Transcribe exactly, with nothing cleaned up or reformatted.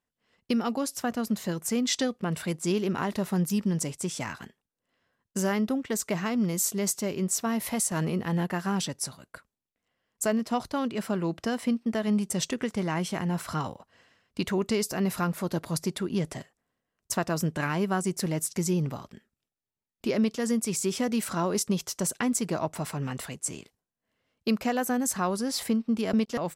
Im August zweitausendvierzehn stirbt Manfred Seel im Alter von siebenundsechzig Jahren. Sein dunkles Geheimnis lässt er in zwei Fässern in einer Garage zurück. Seine Tochter und ihr Verlobter finden darin die zerstückelte Leiche einer Frau. Die Tote ist eine Frankfurter Prostituierte. zweitausenddrei war sie zuletzt gesehen worden. Die Ermittler sind sich sicher, die Frau ist nicht das einzige Opfer von Manfred Seel. Im Keller seines Hauses finden die Ermittler auf